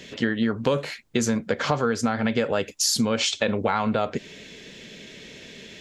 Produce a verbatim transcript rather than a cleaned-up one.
Your your book isn't, the cover is not going to get like smushed and wound up